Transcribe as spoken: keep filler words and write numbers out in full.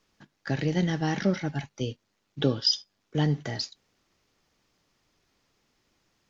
Carrer de Navarro Reverter, dos, plantes.